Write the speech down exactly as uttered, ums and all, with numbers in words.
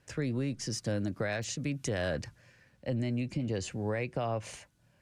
three weeks is done, the grass should be dead. And then you can just rake off